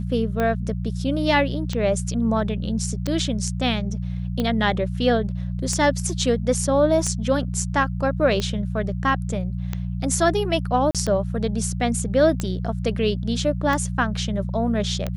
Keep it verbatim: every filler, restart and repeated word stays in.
favor of the pecuniary interest in modern institutions tend, in another field, to substitute the soulless joint stock corporation for the captain, and so they make also for the dispensability of the great leisure class function of ownership.